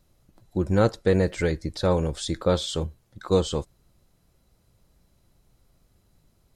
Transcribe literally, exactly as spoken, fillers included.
could not penetrate the town of Sikasso because of